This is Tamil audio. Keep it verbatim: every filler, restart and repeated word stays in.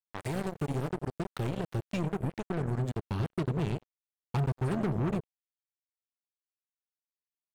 அடையாளம் தெரியாத ஒருத்தர் கையில கத்தியோட வீட்டுக்குள்ள நுழைஞ்சதை பார்த்ததுமே அந்த குழந்தை ஓடி